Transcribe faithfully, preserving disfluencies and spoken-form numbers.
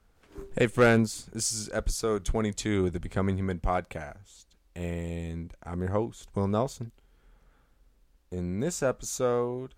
Hey friends, this is episode twenty-two of the Becoming Human podcast, and I'm your host, Will Nelson. In this episode,